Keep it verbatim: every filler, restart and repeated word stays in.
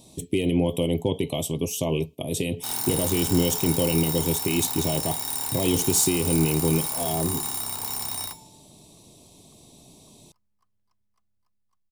pienimuotoinen kotikasvatus sallittaisiin, joka siis myöskin todennäköisesti iskisi aika rajusti siihen niin kuin, ää,